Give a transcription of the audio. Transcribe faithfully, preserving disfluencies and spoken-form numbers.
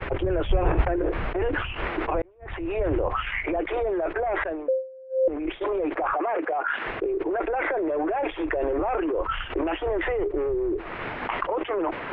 aquí en la zona de San Rafael, nos venía siguiendo. Y aquí en la plaza, en Virginia y Cajamarca, eh, una plaza neurálgica en el barrio. Imagínense, eh, ocho menos